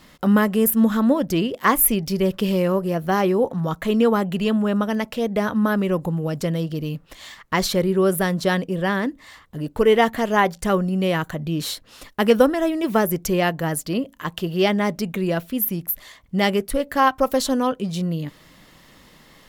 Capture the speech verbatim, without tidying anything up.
Magis Mohamudi acindire kiheo gĩa thayũ mwaka-inĩ wa ngiri ĩmwe magana kenda ma mĩrongo mũgwanja na igĩrĩ. Aciarirwo Zanjan, Iran, agĩkũrĩra Karaj taũni-inĩ ya Kurdish. Agĩthomera University ya Ghazni, akĩgĩa na degree ya physics na agĩtuĩka professional engineer.